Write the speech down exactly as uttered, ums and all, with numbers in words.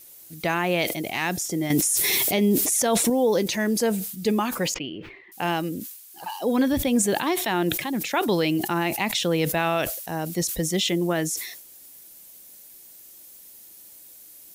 diet and abstinence and self-rule in terms of democracy. Um, one of the things that I found kind of troubling, uh, actually, about uh, this position was